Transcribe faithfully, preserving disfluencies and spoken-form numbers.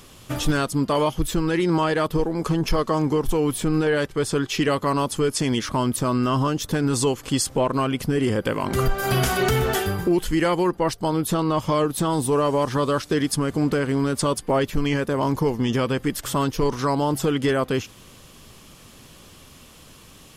Չնայած մտավախություններին Մայրաթոռում քննչական գործողությունները այդպես էլ չիրականացվեցին, իշխանության նահանջ թե նզովքի սպառնալիքների հետևանք։ Ութ վիրավոր պաշտպանության նախարարության զորավարժադաշտերից մեկում տեղի ունեցած պայթյունի հետևանքով միջադեպից քսանչորս ժամ անց էլ գերատեսչի